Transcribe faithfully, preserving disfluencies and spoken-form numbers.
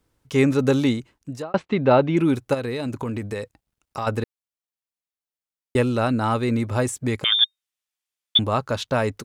ಕೇಂದ್ರದಲ್ಲಿ ಜಾಸ್ತಿ ದಾದೀರು ಇರ್ತಾರೆ ಅಂದ್ಕೊಂಡಿದ್ದೆ, ಆದ್ರೆ ಎಲ್ಲ ನಾವೇ ನಿಭಾಯ್ಸ್ಬೇಕಾ ತುಂಬಾ ಕಷ್ಟ ಆಯ್ತು.